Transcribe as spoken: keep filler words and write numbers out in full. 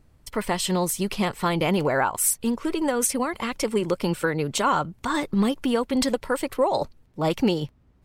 Professionals you can't find anywhere else, including those who aren't actively looking for a new job, but might be open to the perfect role, like me.